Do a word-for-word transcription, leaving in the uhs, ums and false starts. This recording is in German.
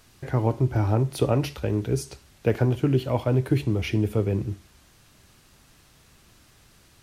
Karotten per Hand zu anstrengend ist, der kann natürlich auch eine Küchenmaschine verwenden.